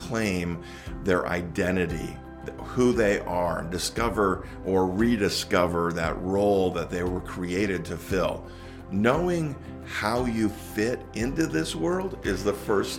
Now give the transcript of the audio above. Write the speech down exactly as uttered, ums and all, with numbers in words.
claim their identity, who they are, discover or rediscover that role that they were created to fill. Knowing how you fit into this world is the first